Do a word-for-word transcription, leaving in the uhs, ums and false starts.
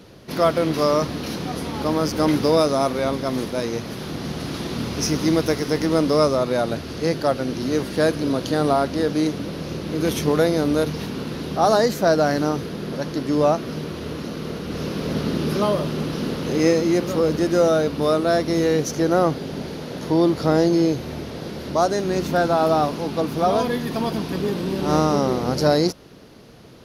Carton को कम से कम दो हज़ार रियाल का मिलता है। ये इसकी कीमत तकरीबन दो हज़ार रियाल है एक कार्टन की। ये शहद की मक्खियाँ ला के अभी इधर छोड़ेंगे अंदर। आधा ही फ़ायदा है ना रख के जुआ। ये ये ये जो बोल रहा है कि ये इसके ना फूल खाएंगी बाद में फ़ायदा आधा वो कल फ्लावर। हाँ अच्छा।